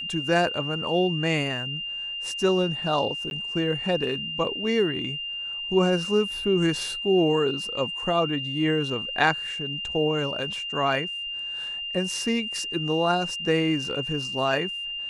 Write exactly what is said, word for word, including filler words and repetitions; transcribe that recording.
to that of an old man, still in health and clear-headed, but weary, who has lived through his scores of crowded years of action, toil, and strife, and seeks in the last days of his life